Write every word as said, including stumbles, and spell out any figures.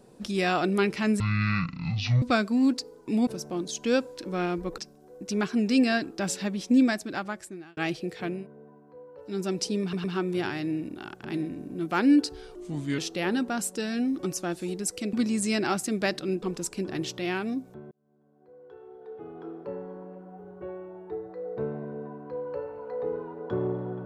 Ja, und man kann sie super gut, was bei uns stirbt, aber die machen Dinge, das habe ich niemals mit Erwachsenen erreichen können. In unserem Team haben wir ein, eine Wand, wo wir Sterne basteln, und zwar für jedes Kind mobilisieren aus dem Bett und kommt das Kind ein Stern.